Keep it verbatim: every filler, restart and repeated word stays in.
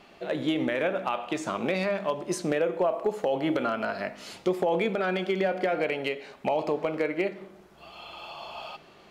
ये मिरर आपके सामने है। अब इस मिरर को आपको फॉगी बनाना है। तो फॉगी बनाने के लिए आप क्या करेंगे, माउथ ओपन करके